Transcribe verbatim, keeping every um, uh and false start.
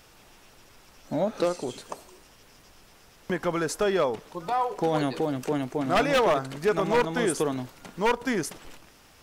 Вот так вот. Бля, стоял. Куда? Понял, понял, понял, понял. Налево, где-то норд-ист. Норд-ист.